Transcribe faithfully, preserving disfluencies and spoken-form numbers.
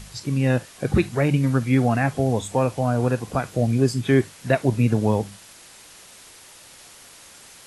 just give me a, a quick rating and review on Apple or Spotify or whatever platform you listen to. That would mean the world.